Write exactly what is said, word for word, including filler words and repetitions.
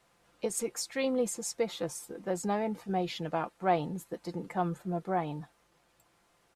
It's extremely suspicious that there's no information about brains that didn't come from a brain.